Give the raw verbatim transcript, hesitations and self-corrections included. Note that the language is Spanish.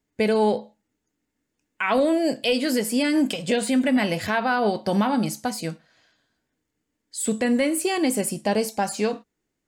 Pero aún ellos decían que yo siempre me alejaba o tomaba mi espacio. Su tendencia a necesitar espacio